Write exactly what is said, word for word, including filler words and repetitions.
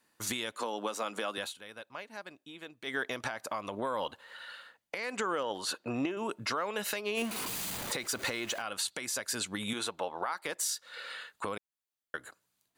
vehicle was unveiled yesterday that might have an even bigger impact on the world. Anduril's new drone thingy takes a page out of SpaceX's reusable rockets, quoting